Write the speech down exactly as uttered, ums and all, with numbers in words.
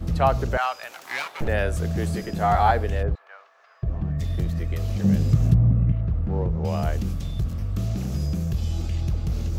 We talked about an Ibanez acoustic guitar. Ibanez, you know, acoustic instruments worldwide.